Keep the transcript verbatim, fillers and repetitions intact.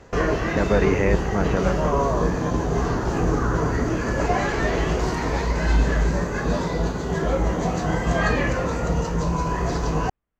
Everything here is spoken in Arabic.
كباريهات مثلا.